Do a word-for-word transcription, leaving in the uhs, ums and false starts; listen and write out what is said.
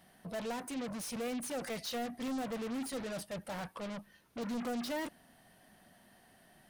per l'attimo di silenzio che c'è prima dell'inizio dello spettacolo o di un concerto